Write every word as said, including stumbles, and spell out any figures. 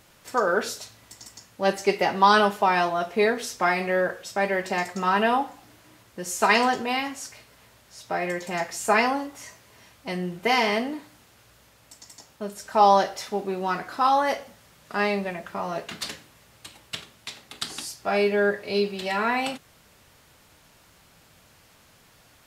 First, let's get that mono file up here. Spider, Spider Attack Mono, the Silent Mask, Spider Attack Silent, and then let's call it what we want to call it. I am going to call it Spider A V I.